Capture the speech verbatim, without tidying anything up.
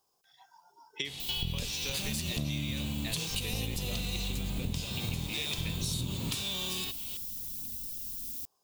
He first served in Algeria as a specialist on issues concerning nuclear defense.